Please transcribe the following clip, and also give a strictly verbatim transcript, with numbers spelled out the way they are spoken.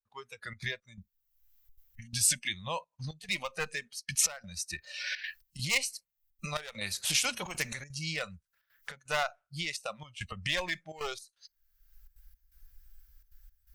какой-то конкретной дисциплины. Но внутри вот этой специальности есть, наверное, есть, существует какой-то градиент, когда есть там, ну, типа, белый пояс,